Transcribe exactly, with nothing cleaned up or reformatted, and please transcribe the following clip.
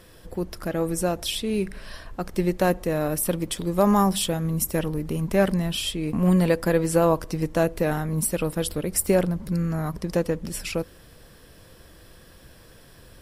Cut care au vizat și activitatea Serviciului Vamal și a Ministerului de Interne și unele care vizau activitatea Ministerului Afacerilor Externe prin activitatea desfășurată.